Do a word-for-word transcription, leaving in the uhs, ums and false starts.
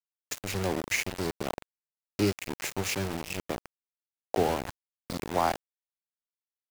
出生的五十列表列举出生于日本国以外